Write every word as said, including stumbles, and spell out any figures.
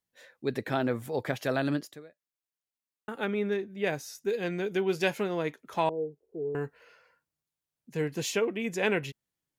with the kind of orchestral elements to it? I mean, the, yes, the, and the, there was definitely like a call for there. The show needs energy.